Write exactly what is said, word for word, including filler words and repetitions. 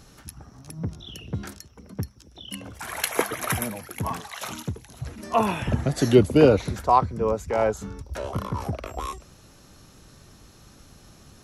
Oh, that's a good fish. He's talking to us, guys.